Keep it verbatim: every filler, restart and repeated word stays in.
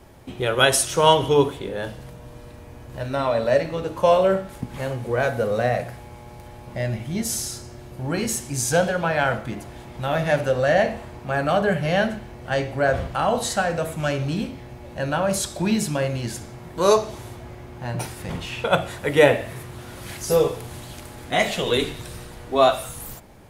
Yeah, right, strong hook here. And now I let it go the collar and grab the leg. And his wrist is under my armpit. Now I have the leg, my another hand, I grab outside of my knee, and now I squeeze my knees. Whoop, and finish. Again. So, actually, what